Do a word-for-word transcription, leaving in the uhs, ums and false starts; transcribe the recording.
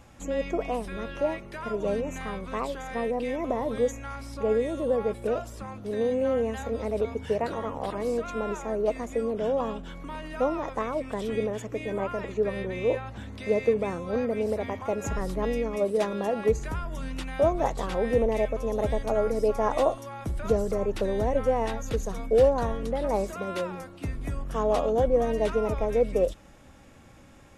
Si itu enak ya, kerjanya santai, seragamnya bagus, gajinya juga gede. Ini nih yang sering ada di pikiran orang-orang yang cuma bisa lihat hasilnya doang. Lo gak tahu kan gimana sakitnya mereka berjuang dulu, jatuh bangun demi mendapatkan seragam yang lo bilang bagus. Lo gak tahu gimana repotnya mereka kalau udah B K O, jauh dari keluarga, susah pulang, dan lain sebagainya. Kalau lo bilang gaji mereka gede,